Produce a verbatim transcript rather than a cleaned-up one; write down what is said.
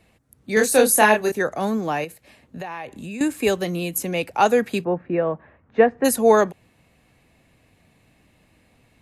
You're so sad with your own life that you feel the need to make other people feel just as horrible